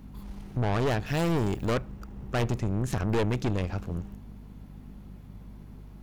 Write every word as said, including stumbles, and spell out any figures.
หมออยากให้ลดไปจนถึงสามเดือนไม่กินเลยครับผม